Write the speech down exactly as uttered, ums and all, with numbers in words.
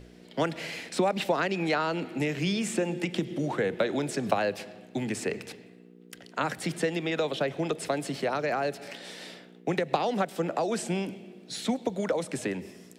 Und so habe ich vor einigen Jahren eine riesen dicke Buche bei uns im Wald umgesägt. achtzig Zentimeter, wahrscheinlich hundertzwanzig Jahre alt. Und der Baum hat von außen super gut ausgesehen.